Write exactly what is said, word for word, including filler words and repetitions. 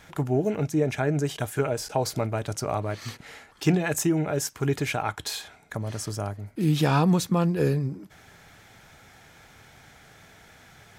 geboren und Sie entscheiden sich dafür, als Hausmann weiterzuarbeiten. Kindererziehung als politischer Akt, kann man das so sagen? Ja, muss man. Äh